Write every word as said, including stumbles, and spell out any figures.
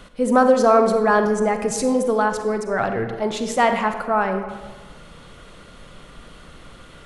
His mother's arms were round his neck as soon as the last words were uttered, and she said, half crying,